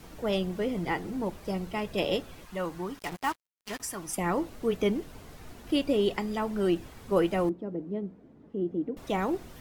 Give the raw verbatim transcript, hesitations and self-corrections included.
quen với hình ảnh một chàng trai trẻ, đầu búi chẵn tóc, rất xông xáo, vui tính. Khi thì anh lau người, gội đầu cho bệnh nhân, khi thì đút cháo,